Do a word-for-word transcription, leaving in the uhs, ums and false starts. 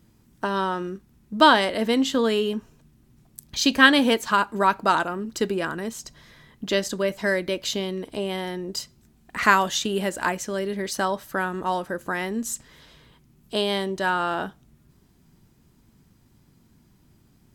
Um, but eventually she kind of hits hot rock bottom, to be honest, just with her addiction and how she has isolated herself from all of her friends. And, uh,